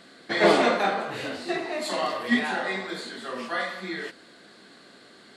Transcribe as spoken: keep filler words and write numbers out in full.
So our future A-listers are right here.